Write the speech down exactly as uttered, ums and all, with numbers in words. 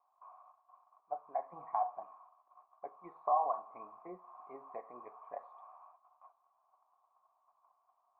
but nothing happened. But you saw one thing, this is getting refreshed.